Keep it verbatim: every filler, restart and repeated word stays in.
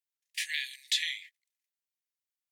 prone to